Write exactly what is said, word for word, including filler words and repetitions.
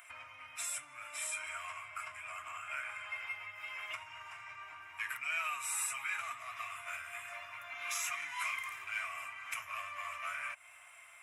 सूरज से आंख मिलाना है, एक नया सवेरा लाना है, संकल्प नया दोहराना है।